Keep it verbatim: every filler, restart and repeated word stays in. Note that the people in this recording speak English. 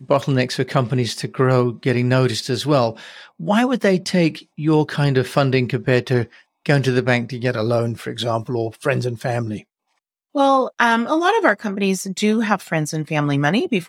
bottlenecks for companies to grow getting noticed as well. Why would they take your kind of funding compared to going to the bank to get a loan, for example, or friends and family? Well, um, a lot of our companies do have friends and family money before